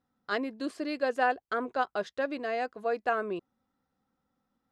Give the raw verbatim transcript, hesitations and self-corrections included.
आनी दुसरी गजाल आमकां अष्टविनायक वयता आमी